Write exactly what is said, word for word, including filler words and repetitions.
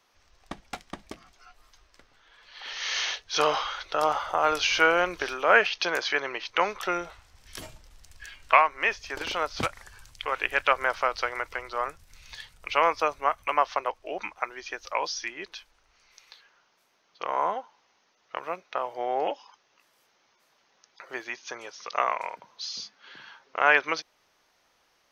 So, da alles schön beleuchten. Es wird nämlich dunkel. Oh Mist, hier sind schon das zwei... Gut, ich hätte doch mehr Feuerzeuge mitbringen sollen. Und schauen wir uns das mal, nochmal von da oben an, wie es jetzt aussieht. So, komm schon, da hoch. Wie sieht es denn jetzt aus? Ah, jetzt muss ich...